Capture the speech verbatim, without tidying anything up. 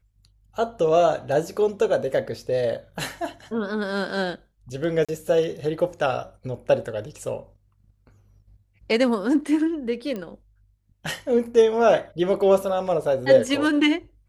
あとは、ラジコンとかでかくして、うんうんうんうん。自分が実際ヘリコプター乗ったりとかできそえ、でも運転できんの？う。運転はリモコンはそのまんまのサイズあ、で、自こう、分で？